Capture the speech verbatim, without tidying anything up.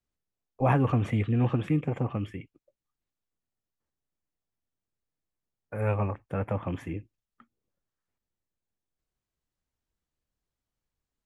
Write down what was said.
واحد وخمسين، اتنين وخمسين، تلاتة وخمسين. آه غلط، تلاتة وخمسين.